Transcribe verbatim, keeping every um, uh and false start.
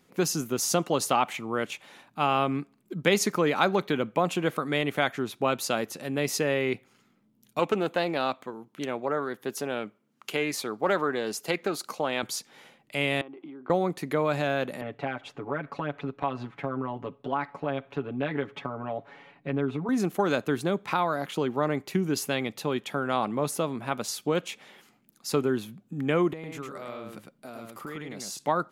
this is the simplest option, Rich. Um, basically, I looked at a bunch of different manufacturers' websites, and they say, open the thing up, or, you know, whatever, if it's in a case or whatever it is, take those clamps, and you're going to go ahead and attach the red clamp to the positive terminal, the black clamp to the negative terminal. And there's a reason for that. There's no power actually running to this thing until you turn it on. Most of them have a switch, so there's no danger of, of creating a spark